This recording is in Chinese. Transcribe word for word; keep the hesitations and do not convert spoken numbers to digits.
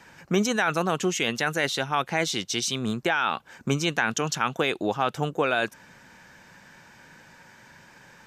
民进党总统初选将在十号开始执行民调，民进党中常会五号通过了